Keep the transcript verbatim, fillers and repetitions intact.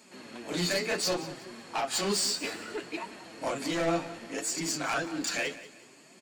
Und ich denke, zum Abschluss wollen wir jetzt diesen alten Track